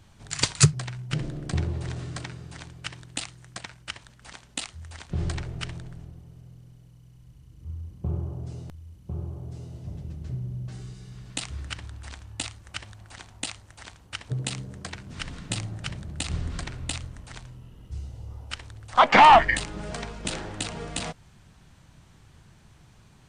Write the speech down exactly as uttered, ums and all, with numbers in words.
Attack!